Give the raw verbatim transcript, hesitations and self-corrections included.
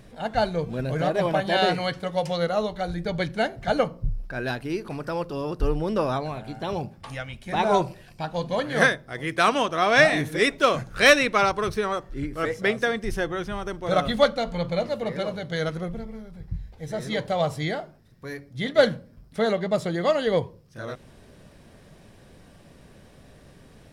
Ah, Carlos. Buenas Hoy tardes, nos acompaña buenas tardes. Nuestro coapoderado Carlitos Beltrán. Carlos. Carlos, aquí, ¿cómo estamos todos? Todo el mundo, vamos, aquí estamos. Y a mi izquierda, Paco, Paco Toño. Aquí estamos, otra vez, listo. Ready para la próxima, veinte veintiséis, próxima temporada. Pero aquí falta, pero espérate, pero espérate, espérate, espérate, espérate. ¿Esa silla está vacía? Pues, Gilbert, Felo, ¿qué pasó? ¿Llegó o no llegó?